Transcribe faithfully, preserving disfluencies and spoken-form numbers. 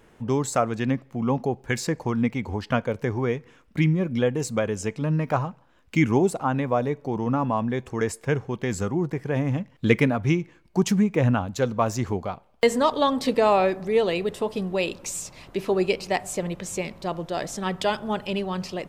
Outdoor सार्वजनिक पूलों को फिर से खोलने की घोषणा करते हुए प्रीमियर ग्लैडिस बेरेज़िक्लियन ने कहा कि रोज आने वाले कोरोना मामले थोड़े स्थिर होते जरूर दिख रहे हैं, लेकिन अभी कुछ भी कहना जल्दबाजी होगा। There's not long to go, really. We're talking weeks before we get to that seventy percent double dose, and I don't want anyone to let